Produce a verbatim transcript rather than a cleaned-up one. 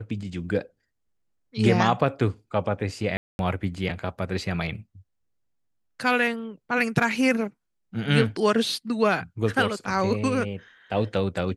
R P G juga. Game yeah. apa tuh Kak Patricia MMORPG yang Kak Patricia main? Kalau yang paling terakhir Mm-mm. Guild Wars dua, kalau tahu. Okay. Tahu tahu tahu